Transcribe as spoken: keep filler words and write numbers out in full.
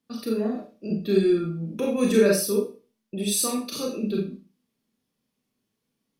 Département de Bobo-Dioulasso du centre de